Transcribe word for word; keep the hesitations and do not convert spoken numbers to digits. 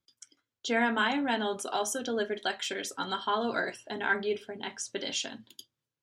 Jeremiah Reynolds also delivered lectures on the Hollow Earth and argued for an expedition.